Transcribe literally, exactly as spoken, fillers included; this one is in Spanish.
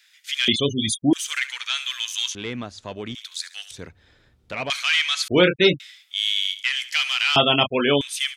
Finalizó su discurso recordando los dos lemas favoritos de Boxer: trabajaré más fuerte y el camarada Napoleón siempre